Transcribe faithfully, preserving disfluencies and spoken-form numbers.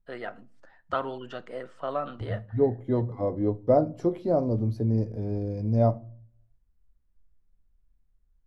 E, yani dar olacak ev falan diye. Yok yok abi yok. Ben çok iyi anladım seni, e, ne yap